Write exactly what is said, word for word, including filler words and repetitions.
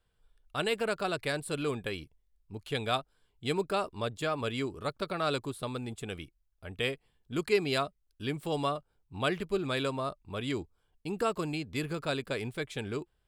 అనేక రకాల క్యాన్సర్లు ఉంటాయి, ముఖ్యంగా ఎముక, మజ్జ మరియు రక్త కణాలకు సంబంధించినవి అంటే లుకేమియా, లింఫోమా, మల్టిపుల్ మైలోమా మరియు ఇంకా కొన్ని దీర్ఘకాలిక ఇన్ఫెక్షన్లు.